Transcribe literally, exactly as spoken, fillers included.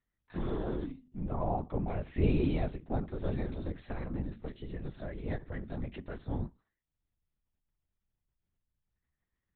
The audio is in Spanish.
Ay, no, ¿cómo así? ¿Hace cuánto salieron los exámenes? Porque yo no sabía. Cuéntame qué pasó.